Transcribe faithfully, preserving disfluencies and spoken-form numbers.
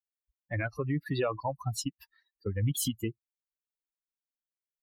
Elle introduit plusieurs grands principes comme la mixité,